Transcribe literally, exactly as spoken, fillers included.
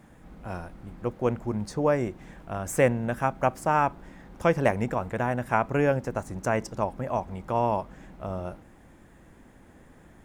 รบกวนคุณช่วยเซ็นนะครับรับทราบถ้อยแถลงนี้ก่อนก็ได้นะครับเรื่องจะตัดสินใจจะออกไม่ออกนี่ก็